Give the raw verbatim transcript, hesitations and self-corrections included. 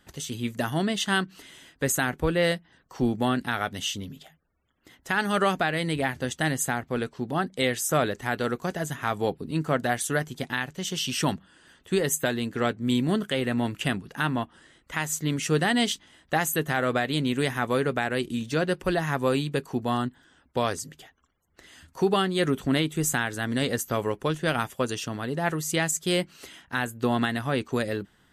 ارتش هفدهمش هم به سرپل کوبان عقب نشینی می‌کرد. تنها راه برای نگه داشتن سرپل کوبان ارسال تدارکات از هوا بود. این کار در صورتی که ارتش ششم توی استالینگراد میمون غیر ممکن بود، اما تسلیم شدنش دست ترابری نیروی هوایی رو برای ایجاد پل هوایی به کوبان باز می‌کرد. کوبان یه رودخونه‌ای توی سرزمینای استاوروپول توی قفقاز شمالی در روسیه است که از دامنه‌های کوه ال